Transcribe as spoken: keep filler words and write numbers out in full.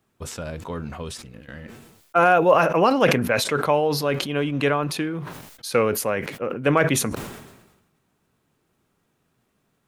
with uh, Gordon hosting it, right? Uh, well, a lot of like investor calls, like, you know, you can get onto. So it's like uh, there might be some